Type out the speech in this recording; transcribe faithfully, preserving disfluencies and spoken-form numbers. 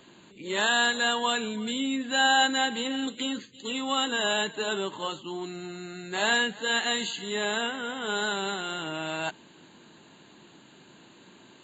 يا لوى الميزان بالقسط ولا تبخسوا الناس أشياء